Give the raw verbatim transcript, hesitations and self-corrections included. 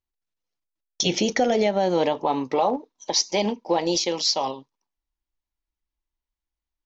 Qui fica la llevadora quan plou, estén quan ix el sol.